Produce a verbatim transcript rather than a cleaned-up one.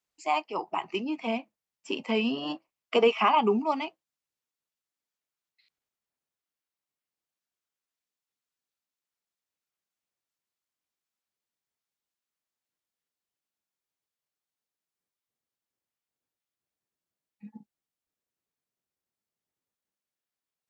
sẽ, kiểu, bản tính như thế. Chị thấy cái đấy khá là đúng luôn ấy. Ừm.